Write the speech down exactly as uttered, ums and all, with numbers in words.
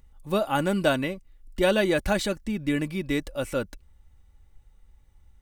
व आनंदाने त्याला यथाशक्ती देणगी देत असत.